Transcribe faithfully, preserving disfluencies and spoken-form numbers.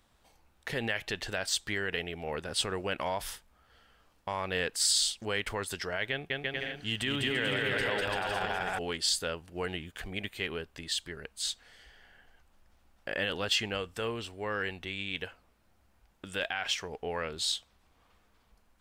connected to that spirit anymore. That sort of went off on its way towards the dragon. You do, you do hear, hear like, a telepathic voice of when you communicate with these spirits, and it lets you know those were indeed the astral auras